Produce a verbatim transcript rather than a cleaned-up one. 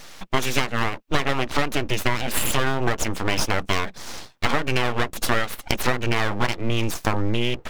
That's exactly right. Like on the content piece, there's so much information out there. It's hard to know what to trust. It's hard to know what it means for me